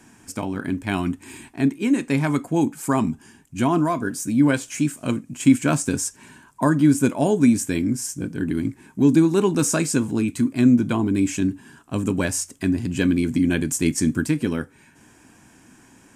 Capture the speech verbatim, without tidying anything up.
dollar and pound. And in it, they have a quote from John Roberts, the U S Chief of Chief Justice, argues that all these things that they're doing will do little decisively to end the domination of the West and the hegemony of the United States in particular.